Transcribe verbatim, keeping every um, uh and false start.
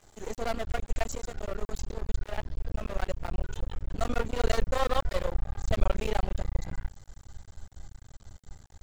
eso dame practicar ciencia, pero luego si tengo que esperar no me vale para mucho. No me olvido del todo, pero se me olvidan muchas cosas.